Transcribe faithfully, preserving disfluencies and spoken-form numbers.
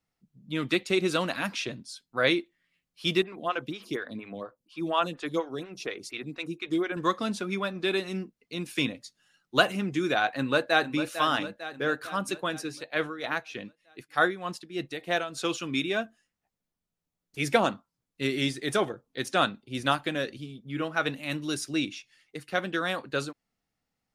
you know, dictate his own actions, right? He didn't want to be here anymore. He wanted to go ring chase. He didn't think he could do it in Brooklyn, so he went and did it in, in Phoenix. Let him do that and let that and be let fine. That, that, there are consequences that, to every action. If Kyrie wants to be a dickhead on social media, he's gone. He's it's over. It's done. He's not gonna. He you don't have an endless leash. If Kevin Durant doesn't